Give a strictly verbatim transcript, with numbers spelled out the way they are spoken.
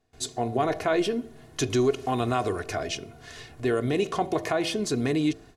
on one occasion to do it on another occasion. There are many complications and many